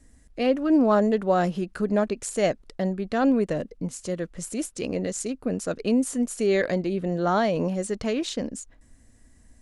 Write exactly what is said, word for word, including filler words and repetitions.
Edwin wondered why he could not accept and be done with it, instead of persisting in a sequence of insincere and even lying hesitations.